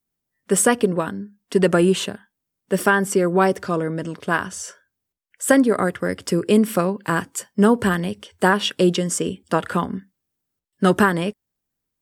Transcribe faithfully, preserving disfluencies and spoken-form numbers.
The second one to the Baisha, the fancier white-collar middle class. Send your artwork to info at no panic dash agency dot com. No panic,